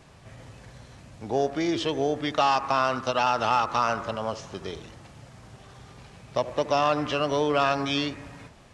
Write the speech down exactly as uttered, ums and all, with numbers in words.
गोपीश गोपिका कांत राधा कांत नमस्ते। तप्त कांचन गौरांगी